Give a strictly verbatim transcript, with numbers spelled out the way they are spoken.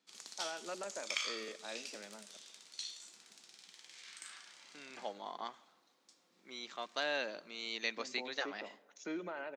แล้วนอกจากแบบเอไอเล่นเกมอะไรบ้างครับอืมผมอ๋อมีเคาน์เตอร์มีเรนโบว์ซิกรู้จักไหมซื้อมานะ